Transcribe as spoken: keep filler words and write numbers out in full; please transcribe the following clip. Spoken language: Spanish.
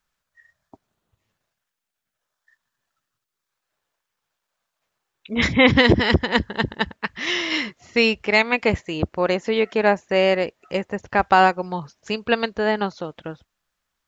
Sí, créeme que sí. Por eso yo quiero hacer esta escapada como simplemente de nosotros.